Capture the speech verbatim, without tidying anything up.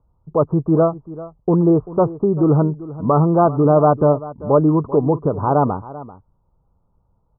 पछितिर उनले सस्ती दुल्हन महँगा दुल्हाबाट बलिउडको मुख्य धारामा